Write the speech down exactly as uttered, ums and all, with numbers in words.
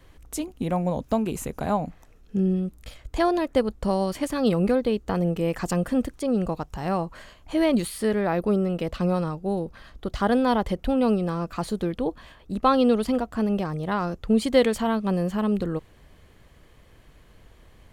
특징? 이런 건 어떤 게 있을까요? 음, 태어날 때부터 세상이 연결돼 있다는 게 가장 큰 특징인 것 같아요. 해외 뉴스를 알고 있는 게 당연하고 또 다른 나라 대통령이나 가수들도 이방인으로 생각하는 게 아니라 동시대를 살아가는 사람들로